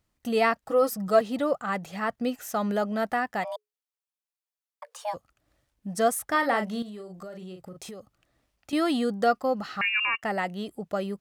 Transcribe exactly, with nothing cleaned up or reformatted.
क्ल्याक्रोस गहिरो आध्यात्मिक संलग्नताका निम्ति थियो, जसका लागि यो गरिएको थियो, त्यो युद्धको भावनाका लागि उपयुक्त